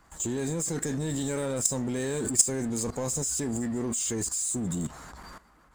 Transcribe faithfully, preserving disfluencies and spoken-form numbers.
Через несколько дней Генеральная Ассамблея и Совет Безопасности выберут шесть судей.